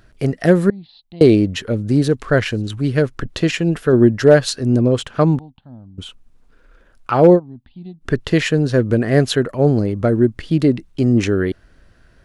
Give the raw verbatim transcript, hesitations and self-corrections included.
In every stage of these oppressions we have petitioned for redress in the most humble terms. Our repeated petitions have been answered only by repeated injury.